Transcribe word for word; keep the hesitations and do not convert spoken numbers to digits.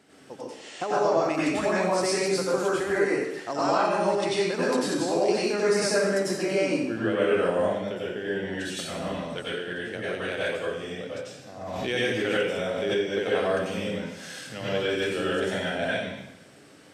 Hello made twenty-one saves in the first period, allowing only Jake Middleton's goal eight thirty-seven minutes of the game. We read it wrong in the third period, we were just going on in the third period. We got right back for the game, but um, yeah, give credit to them. They, they played a hard game, and you know, they did everything I had.